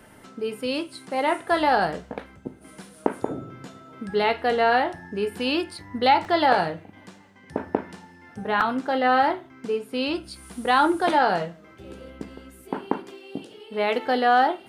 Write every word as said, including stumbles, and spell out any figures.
This is parrot color. Black color. This is black color. Brown color. This is brown color. Red color.